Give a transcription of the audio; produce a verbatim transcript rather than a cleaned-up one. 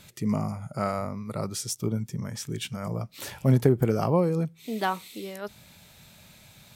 tima, um, radu sa studentima i slično. Jel da? On je tebi predavao ili? Da, je.